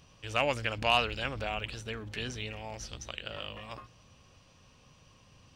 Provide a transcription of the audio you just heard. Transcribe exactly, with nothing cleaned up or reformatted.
Because I wasn't going to bother them about it because they were busy and all, so it's like, oh, well.